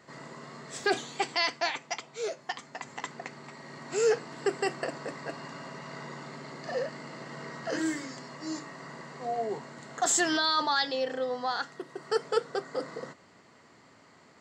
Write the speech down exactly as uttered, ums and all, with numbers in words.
Kesel nama di rumah.